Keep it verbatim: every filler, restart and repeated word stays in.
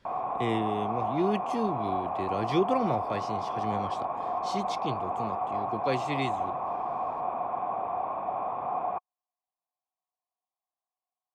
えーまあ、YouTube でラジオドラマを配信し始めました。シーチキンと妻っていうごかいシリーズ